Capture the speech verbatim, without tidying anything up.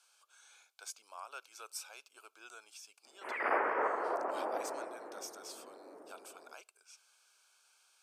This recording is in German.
dass die Maler dieser Zeit ihre Bilder nicht signiert haben. Woher weiß man denn, dass das von Jan van Eyck ist?